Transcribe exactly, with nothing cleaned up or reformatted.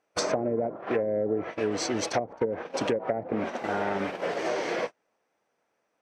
Funny that yeah, we, it was it was tough to to get back, and um,